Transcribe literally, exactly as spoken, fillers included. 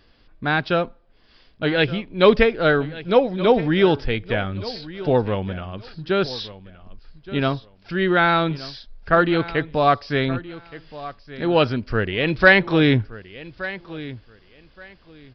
matchup. Like, like he no take or like, like no no, no take, real takedowns no, no real for Romanov. Takedowns just, for Romanov. Just you know, three rounds, you know, cardio rounds, kickboxing. Cardio kickboxing. It wasn't pretty, and frankly, it wasn't pretty. And frankly, and frankly.